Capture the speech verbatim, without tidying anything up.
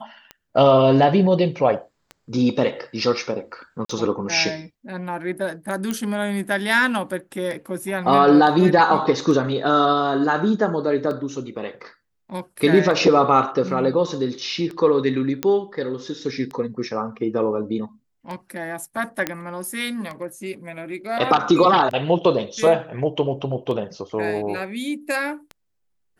Uh, La Vie Modern Troy di Perec, di George Perec. Non so se lo Ok, conosci. eh, no, rita- traducimelo in italiano perché così Uh, almeno lo La vita, ok, cerco. scusami, uh, La vita modalità d'uso di Perec, Ok, che lui faceva parte fra le mm, cose del circolo dell'Oulipo, che era lo stesso circolo in cui c'era anche Italo Calvino. ok, aspetta che me lo segno così me lo È ricordo. particolare, è molto denso, Sì, eh? È molto molto molto denso. ok, la so- vita.